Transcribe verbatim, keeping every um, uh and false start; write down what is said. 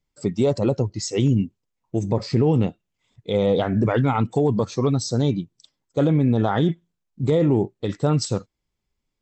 في الدقيقه تلاتة وتسعين وفي برشلونه. آه، يعني ده بعيدا عن قوه برشلونه السنه دي، اتكلم ان لعيب جاله الكانسر